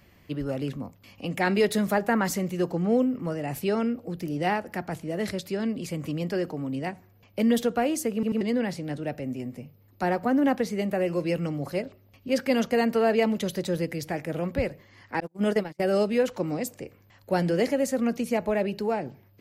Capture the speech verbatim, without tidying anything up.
individualismo. En cambio, he hecho en falta más sentido común, moderación, utilidad, capacidad de gestión y sentimiento de comunidad. En nuestro país seguimos teniendo una asignatura pendiente. ¿Para cuándo una presidenta del gobierno mujer? Y es que nos quedan todavía muchos techos de cristal que romper, algunos demasiado obvios como este. Cuando deje de ser noticia por habitual,